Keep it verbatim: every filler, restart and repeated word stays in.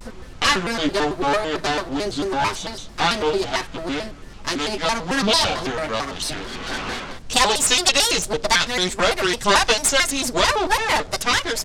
I really don't worry about wins and losses. I know you have to win, and then you gotta win a ball here at L S U. Kelly St. Denise with the Baton Rouge Rotary Club and says he's well aware of the Tigers'